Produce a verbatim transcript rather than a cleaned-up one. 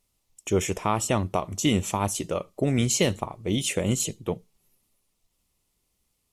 这是他向党禁发起的公民宪法维权行动。